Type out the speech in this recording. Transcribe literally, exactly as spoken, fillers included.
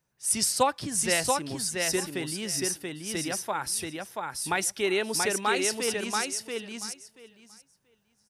Se só quiséssemos, só quiséssemos ser, felizes, ser felizes, seria fácil, seria fácil. Mas queremos Mas ser mais queremos felizes, ser mais felizes.